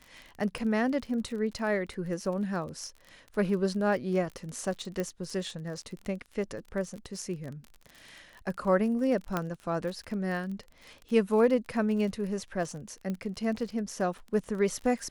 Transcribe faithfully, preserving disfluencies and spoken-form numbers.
and commanded him to retire to his own house, for he was not yet in such a disposition as to think fit at present to see him. Accordingly, upon the father's command, he avoided coming into his presence, and contented himself with the respects